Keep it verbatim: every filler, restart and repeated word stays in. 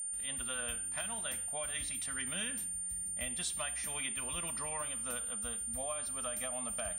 into the panel. They're quite easy to remove, and just make sure you do a little drawing of the, of the wires where they go on the back.